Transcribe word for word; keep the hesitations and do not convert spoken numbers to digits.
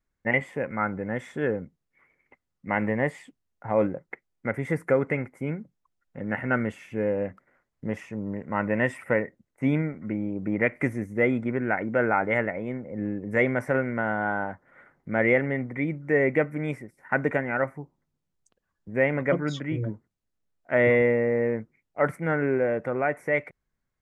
عندناش ما عندناش ما عندناش هقول لك ما فيش سكاوتنج تيم. ان احنا مش مش ما عندناش فريق تيم بي بيركز ازاي يجيب اللعيبه اللي عليها العين، ال- زي مثلا ما ما ريال مدريد جاب فينيسيوس، حد كان يعرفه؟ زي ما ما جاب حدش. رودريجو. آه ارسنال طلعت ساكا.